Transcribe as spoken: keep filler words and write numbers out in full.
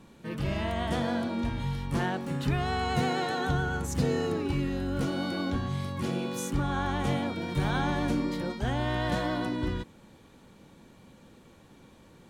Again, happy trails to you. Keep smiling until then.